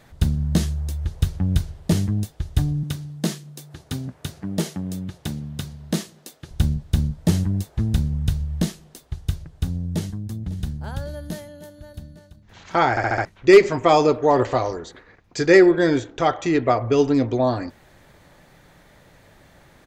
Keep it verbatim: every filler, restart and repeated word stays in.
Hi, Dave from Fouled Up Waterfowlers. Today we're going to talk to you about building a blind.